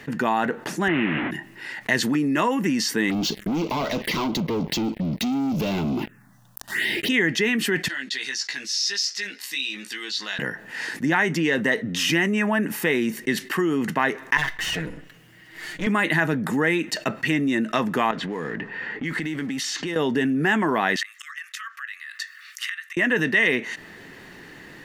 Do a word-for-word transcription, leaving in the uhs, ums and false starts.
of God plain. As we know these things, we are accountable to do them. Here, James returned to his consistent theme through his letter, the idea that genuine faith is proved by action. You might have a great opinion of God's word. You could even be skilled in memorizing or interpreting it. Yet at the end of the day,